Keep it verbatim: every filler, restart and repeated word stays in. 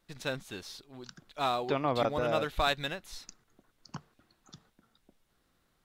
consensus. Uh, Don't know about that. Do you want that. another five minutes?